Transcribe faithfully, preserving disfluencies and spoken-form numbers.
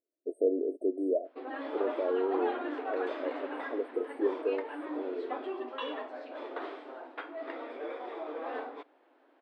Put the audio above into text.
es el, el que guía, creo que a, a, a los trescientos. Eh,